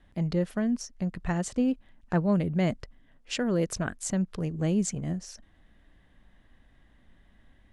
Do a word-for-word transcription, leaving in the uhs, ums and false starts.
And difference in capacity, I won't admit. Surely it's not simply laziness.